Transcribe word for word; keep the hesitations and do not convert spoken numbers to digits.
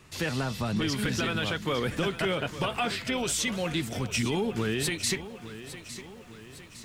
Faire la vanne. Oui, vous faites la vanne à chaque fois, ouais. Donc, euh, bah, achetez aussi mon livre audio. Oui. C'est...